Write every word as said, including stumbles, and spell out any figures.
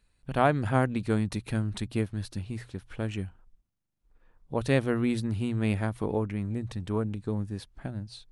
But I'm hardly going to come to give Mister Heathcliff pleasure. Whatever reason he may have for ordering Linton to undergo this penance,